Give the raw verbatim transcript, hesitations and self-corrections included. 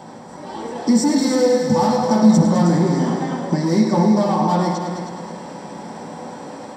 इसीलिए भारत कभी झुका नहीं है। मैं यही कहूँगा हमारे